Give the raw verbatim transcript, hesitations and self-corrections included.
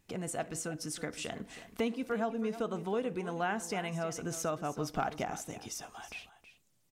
in this episode's description. Thank you for helping me fill the void of being the last standing host of the Self-Helpless podcast. Thank you so much.